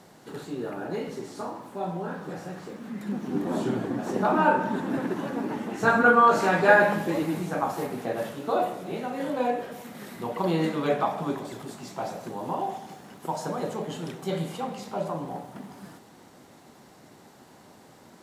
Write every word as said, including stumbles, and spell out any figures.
Aussi dans l'année, c'est cent fois moins qu'il y a cinq siècles. C'est pas mal. Simplement, c'est un gars qui fait des bêtises à Marseille avec Kalachnikov, il est dans les nouvelles. Donc, comme il y a des nouvelles partout et qu'on sait tout ce qui se passe à tout moment, forcément, il y a toujours quelque chose de terrifiant qui se passe dans le monde.